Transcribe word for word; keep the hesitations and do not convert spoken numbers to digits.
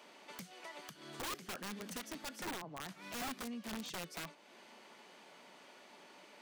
We've partnered with Texas Parks and Wildlife and the Fannin County Sheriff's Office